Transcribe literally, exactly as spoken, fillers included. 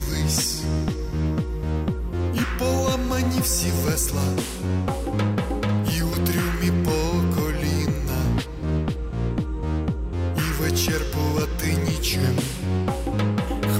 вись, і поламані всі весла, і у трюмі по коліна, і вичерпувати нічим